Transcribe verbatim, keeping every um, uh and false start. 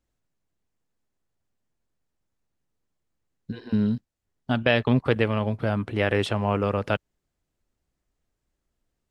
Mhm. Vabbè, comunque devono comunque ampliare, diciamo, il loro